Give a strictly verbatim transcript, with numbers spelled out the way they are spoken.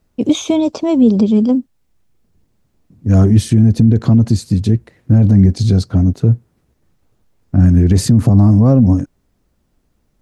Üst yönetime bildirelim. Ya üst yönetimde kanıt isteyecek. Nereden getireceğiz kanıtı? Yani resim falan var mı?